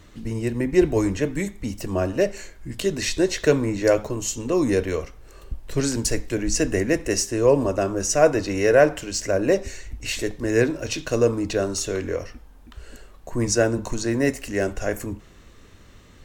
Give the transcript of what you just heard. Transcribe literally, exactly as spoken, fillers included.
iki bin yirmi bir boyunca büyük bir ihtimalle ülke dışına çıkamayacağı konusunda uyarıyor. Turizm sektörü ise devlet desteği olmadan ve sadece yerel turistlerle işletmelerin açık kalamayacağını söylüyor. Queensland'ın kuzeyini etkileyen tayfun